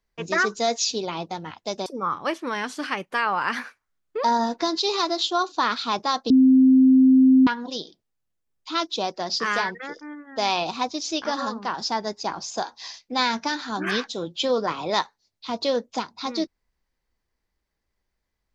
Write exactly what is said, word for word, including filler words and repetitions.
眼睛是遮起来的嘛，对对。什么？为什么要是海盗啊？呃，根据他的说法，海盗比张力，他觉得是这样子。啊、对，他就是一个很搞笑的角色。哦、那刚好女主就来了，他就长，他就。嗯